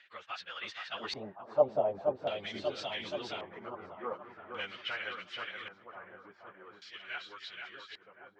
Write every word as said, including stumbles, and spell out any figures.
growth possibilities. Uh, we're seeing some signs, some signs, maybe some signs, some signs. And China has been threatening with stimulus if that works in Europe.